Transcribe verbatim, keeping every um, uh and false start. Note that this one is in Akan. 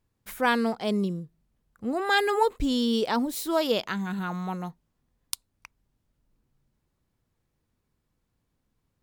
Fra no anim. Nwoma no mu pii ahosuo yɛ ahahammono.